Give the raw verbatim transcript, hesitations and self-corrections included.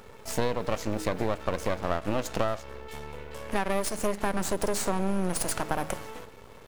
hacer otras iniciativas parecidas a las nuestras. Las redes sociales para nosotros son nuestro escaparate.